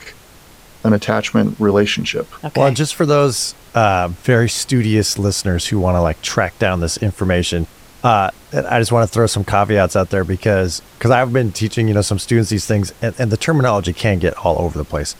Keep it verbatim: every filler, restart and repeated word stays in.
an attachment relationship. Okay. Well, and just for those uh, very studious listeners who want to like track down this information, uh, I just want to throw some caveats out there because because I've been teaching, you know, some students these things, and, and the terminology can get all over the place.